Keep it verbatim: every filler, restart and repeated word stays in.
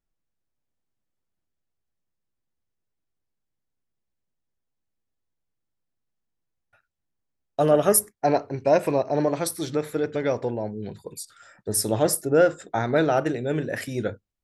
انا لاحظت، انا انت عارف، انا انا ما لاحظتش ده في فرقه ناجي عطا الله عموما خالص، بس لاحظت ده في اعمال عادل امام الاخيره.